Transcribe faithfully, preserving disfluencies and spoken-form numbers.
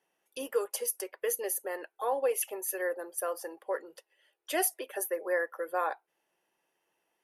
Egotistic businessmen always consider themselves important just because they wear a cravat.